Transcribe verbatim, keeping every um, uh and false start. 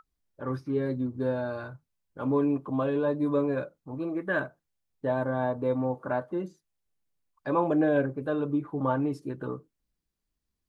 Rusia juga. Namun kembali lagi Bang ya, mungkin kita secara demokratis emang benar kita lebih humanis gitu.